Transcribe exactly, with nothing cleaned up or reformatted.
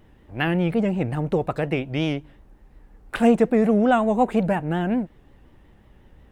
นานีก็ยังเห็นทำตัวปกติดีใครจะไปรู้เราว่าเขาคิดแบบนั้น